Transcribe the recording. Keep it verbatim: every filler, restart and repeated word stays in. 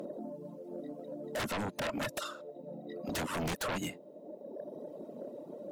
Elle va vous permettre de vous nettoyer.